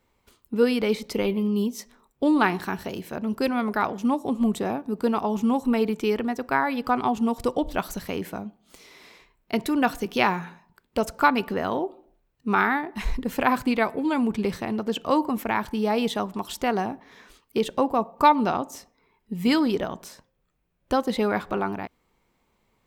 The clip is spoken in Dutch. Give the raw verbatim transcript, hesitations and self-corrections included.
Wil je deze training niet online gaan geven? Dan kunnen we elkaar alsnog ontmoeten. We kunnen alsnog mediteren met elkaar. Je kan alsnog de opdrachten geven. En toen dacht ik, ja, dat kan ik wel. Maar de vraag die daaronder moet liggen, en dat is ook een vraag die jij jezelf mag stellen, is ook al kan dat, wil je dat? Dat is heel erg belangrijk.